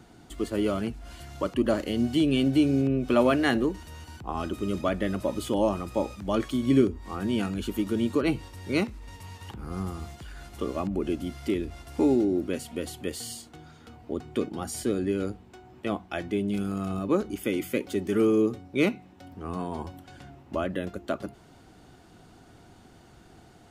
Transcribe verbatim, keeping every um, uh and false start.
Super saya ni, waktu dah ending-ending perlawanan tu, ha, dia punya badan nampak besar, nampak bulky gila. Ha, ni yang action figure ni ikut ni. Okay? Ha, otot rambut dia detail. Oh, best best best. Otot muscle dia. Tengok adanya apa? Efek-efek cedera. Okay? Ha, badan ketat-ketat.